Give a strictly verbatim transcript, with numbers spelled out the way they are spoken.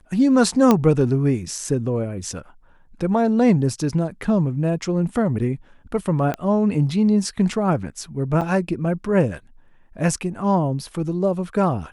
"You must know, Brother Luis," said Loaysa, "that my lameness does not come of natural infirmity, but from my own ingenious contrivance, whereby I get my bread, asking alms for the love of God.